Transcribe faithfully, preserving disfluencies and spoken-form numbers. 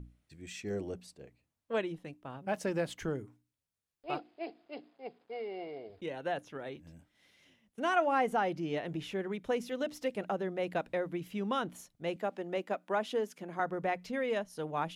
if you share lipstick. What do you think, Bob? I'd say that's true. Uh, yeah, that's right. Yeah. It's not a wise idea, and be sure to replace your lipstick and other makeup every few months. Makeup and makeup brushes can harbor bacteria, so wash